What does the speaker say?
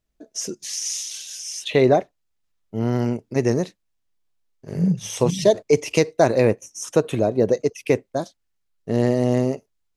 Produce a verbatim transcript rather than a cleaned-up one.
s- s- şeyler, hmm, ne denir? Ee, sosyal etiketler, evet, statüler ya da etiketler, ee,